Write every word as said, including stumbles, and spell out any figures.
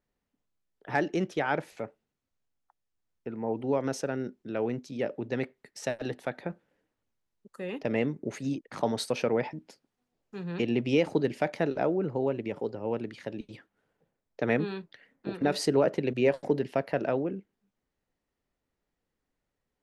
هل انت عارفة الموضوع؟ مثلا لو انت قدامك سلة فاكهة، اوكي. تمام، وفي خمستاشر واحد، مهم. اللي بياخد الفاكهة الأول هو اللي بياخدها، هو اللي بيخليها، تمام. مم. وفي مم. نفس الوقت اللي بياخد الفاكهة الأول